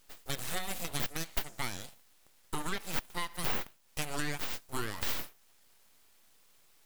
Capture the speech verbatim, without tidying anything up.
was who he was meant to be and what his purpose in life was.